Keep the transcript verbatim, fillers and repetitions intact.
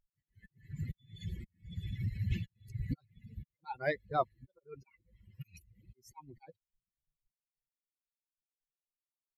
Bạn đấy, thấy không? Rất là đơn giản. Xong một cái